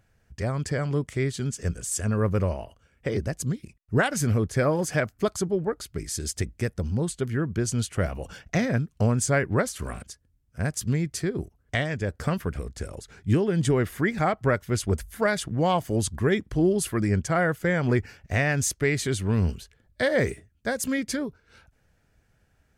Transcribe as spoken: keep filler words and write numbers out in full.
Downtown locations in the center of it all. Hey, that's me. Radisson Hotels have flexible workspaces to get the most of your business travel and on-site restaurants. That's me too. And at Comfort Hotels, you'll enjoy free hot breakfast with fresh waffles, great pools for the entire family, and spacious rooms. Hey, that's me too.